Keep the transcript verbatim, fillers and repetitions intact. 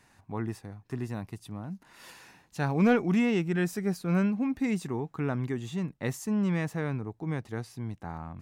멀리서요. 들리진 않겠지만. 자, 오늘 우리의 얘기를 쓰겠소는 홈페이지로 글 남겨주신 S님의 사연으로 꾸며드렸습니다.